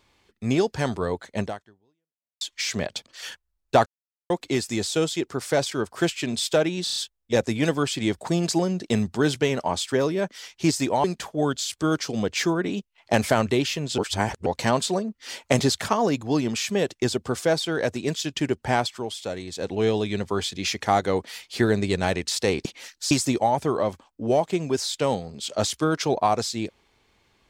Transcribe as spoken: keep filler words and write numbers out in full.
Neil Pembroke and Doctor William Schmidt. Doctor Pembroke is the Associate Professor of Christian Studies at the University of Queensland in Brisbane, Australia. He's the author towards spiritual maturity and foundations of pastoral counseling, and his colleague William Schmidt is a professor at the Institute of Pastoral Studies at Loyola University, Chicago, here in the United States. He's the author of Walking with Stones, A Spiritual Odyssey